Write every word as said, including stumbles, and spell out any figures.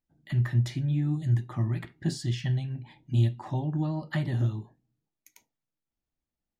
and continue in the correct positioning near Caldwell, Idaho.